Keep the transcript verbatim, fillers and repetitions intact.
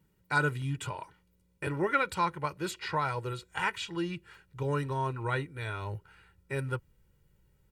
out of Utah. And we're going to talk about this trial that is actually going on right now and the